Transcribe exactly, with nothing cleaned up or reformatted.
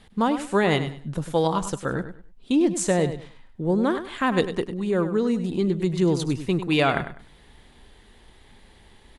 My friend, the philosopher, he had said, we'll not have it that we are really the individuals we think we are.